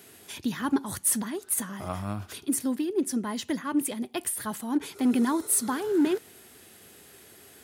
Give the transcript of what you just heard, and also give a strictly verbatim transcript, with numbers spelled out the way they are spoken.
Die haben auch Zweizahl. Aha. In Slowenien zum Beispiel haben sie eine Extraform, wenn genau zwei Menschen...